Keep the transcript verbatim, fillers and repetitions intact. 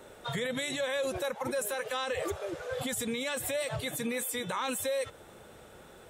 फिर भी जो है उत्तर प्रदेश सरकार किस नियत से, किस सिद्धांत से